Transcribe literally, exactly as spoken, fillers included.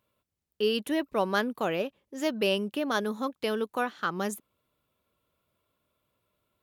এইটোৱে প্ৰমাণ কৰে যে বেংকে মানুহক তেওঁলোকৰ সামাজিক